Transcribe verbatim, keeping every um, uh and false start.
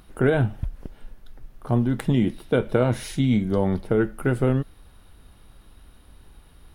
Kan du knyte dette skigongtørkle for meg?